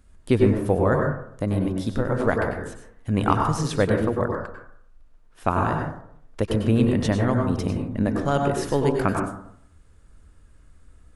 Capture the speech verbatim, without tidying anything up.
Given four, they name a keeper of records, and the office is ready for work. Five, they convene a general meeting, and the club is fully constituted.